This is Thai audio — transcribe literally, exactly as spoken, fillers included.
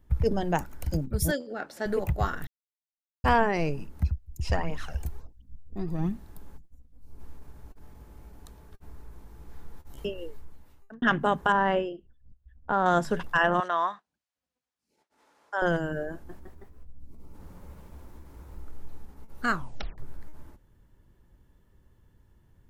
คือมันแบบรู้สึกแบบสะดวกกว่าใช่ใช่ค่ะอือฮึโอเคคำถามต่อไปเอ่อสุดท้ายแล้วเนาะเอออ้าว